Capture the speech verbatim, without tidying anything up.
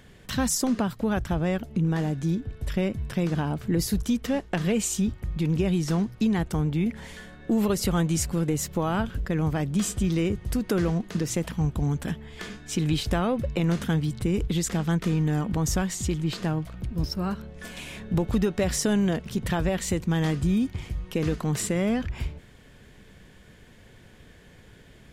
trace son parcours à travers une maladie très très grave. Le sous-titre « Récit d'une guérison inattendue » ouvre sur un discours d'espoir que l'on va distiller tout au long de cette rencontre. Sylvie Staub est notre invitée jusqu'à vingt et une heures. Bonsoir Sylvie Staub. Bonsoir. Beaucoup de personnes qui traversent cette maladie, qu'est le cancer,